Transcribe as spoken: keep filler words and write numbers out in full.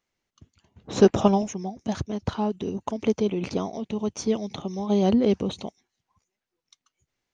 Ce prolongement permettra de compléter le lien autoroutier entre Montréal et Boston.